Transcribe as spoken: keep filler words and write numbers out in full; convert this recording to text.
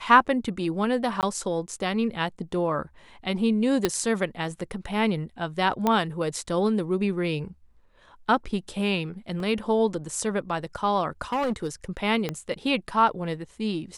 happened to be one of the household standing at the door, and he knew the servant as the companion of that one who had stolen the ruby ring. Up he came, and laid hold of the servant by the collar, calling to his companions that he had caught one of the thieves.